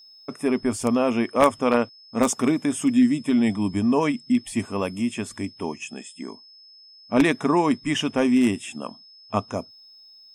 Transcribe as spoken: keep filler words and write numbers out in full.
Характеры персонажей автора раскрыты с удивительной глубиной и психологической точностью. Олег Рой пишет о вечном, о Капе,